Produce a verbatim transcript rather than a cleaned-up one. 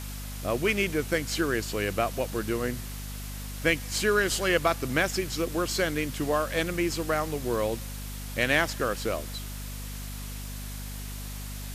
Uh, we need to think seriously about what we're doing. Think seriously about the message that we're sending to our enemies around the world, and ask ourselves,